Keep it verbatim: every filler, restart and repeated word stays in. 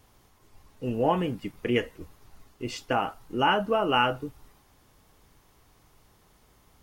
Um homem de preto está lado a lado